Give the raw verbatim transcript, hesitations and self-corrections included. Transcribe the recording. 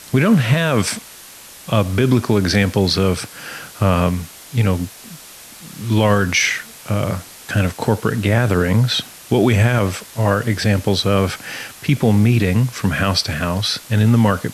We don't have uh, biblical examples of, um, you know, large uh, kind of corporate gatherings. What we have are examples of people meeting from house to house and in the market